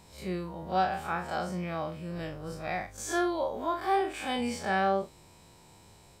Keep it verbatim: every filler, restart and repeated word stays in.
to what a five thousand year old human was wearing. So what kind of trendy style